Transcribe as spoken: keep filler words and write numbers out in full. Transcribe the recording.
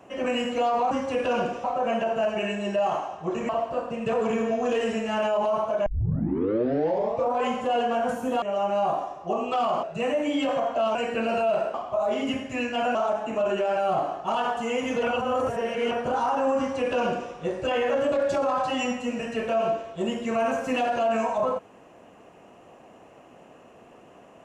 എനിക്ക് ആ വായിച്ചിട്ടും വാർത്ത കണ്ടെത്താൻ കഴിഞ്ഞില്ല. ഒരു പത്രത്തിന്റെ ഒരു മൂലയിൽ ഞാൻ ആ വാർത്ത വായിച്ചാൽ മനസ്സിലാക്കാണ്. ഒന്ന്, ജനകീയ പട്ടാളായിട്ടുള്ളത് ഈജിപ്തിൽ നടന്ന അട്ടിമറിയാണ്. ആ ചേരി എത്ര ആലോചിച്ചിട്ടും എത്ര ഇടതുപക്ഷ ഭാഷയിൽ ചിന്തിച്ചിട്ടും എനിക്ക് മനസ്സിലാക്കാനോ